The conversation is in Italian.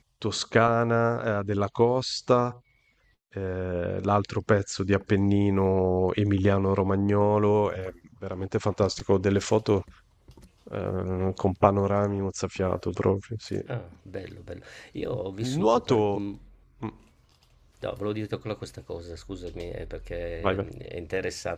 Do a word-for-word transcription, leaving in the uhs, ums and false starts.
Toscana, eh, della costa, eh, l'altro pezzo di Appennino emiliano-romagnolo, è veramente fantastico. Ho delle foto eh, con panorami mozzafiato proprio, sì. Ah, bello, bello. Io ho Il vissuto per... nuoto... mm, mm, No, volevo dirti ancora questa cosa, scusami, eh, perché vai, vai. è interessante.